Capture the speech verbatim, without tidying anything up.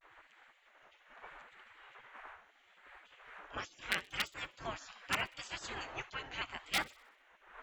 Москва, Красный площадь, парад посвященный. Не понял ответ?